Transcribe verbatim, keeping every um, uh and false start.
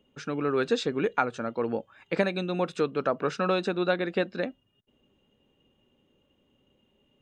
প্রশ্নগুলো রয়েছে সেগুলি আলোচনা করব। এখানে কিন্তু মোট চোদ্দোটা প্রশ্ন রয়েছে দুদাগের ক্ষেত্রে।